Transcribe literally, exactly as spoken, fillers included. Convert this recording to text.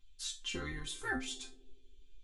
Let's show yours first.